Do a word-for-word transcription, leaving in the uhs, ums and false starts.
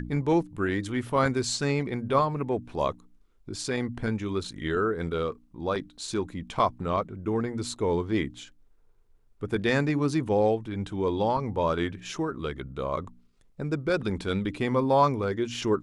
In both breeds, we find the same indomitable pluck, the same pendulous ear, and a light, silky topknot adorning the skull of each. But the Dandy was evolved into a long-bodied, short-legged dog, and the Bedlington became a long-legged, short